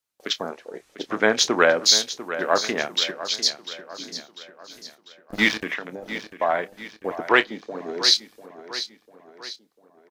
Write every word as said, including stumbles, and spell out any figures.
which, which prevents the revs, your R P Ms, your R P Ms, your R P Ms. Usually determine that by what the breaking point is.